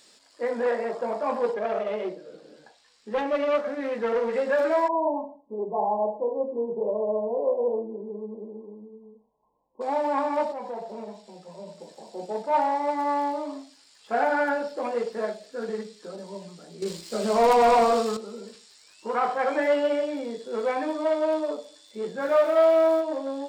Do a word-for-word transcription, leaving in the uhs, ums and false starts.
et me restant en fauteuil. J'aimerais plus de rouge et de blanc, et battre le plus chasse dans les textes du sonore, pour affermer ce vin nouveau, fils de l'oro.